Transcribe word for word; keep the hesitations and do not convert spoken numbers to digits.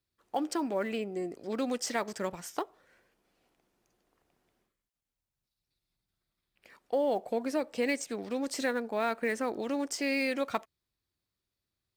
엄청 멀리 있는 우르무치라고 들어봤어? 어, 거기서 걔네 집이 우르무치라는 거야. 그래서 우르무치로 갑,